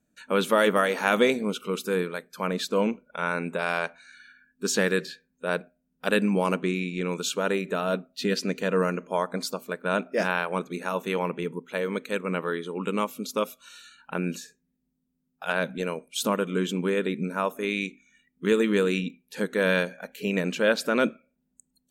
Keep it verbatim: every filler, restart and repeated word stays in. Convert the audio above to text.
I was very, very heavy. I was close to like twenty stone, and uh, decided that I didn't want to be, you know, the sweaty dad chasing the kid around the park and stuff like that. Yeah. Uh, I wanted to be healthy. I want to be able to play with my kid whenever he's old enough and stuff. And I, you know, started losing weight, eating healthy, really, really took a, a keen interest in it.